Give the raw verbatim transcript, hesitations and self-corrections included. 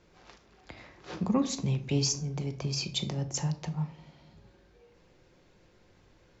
грустные песни две тысячи двадцатого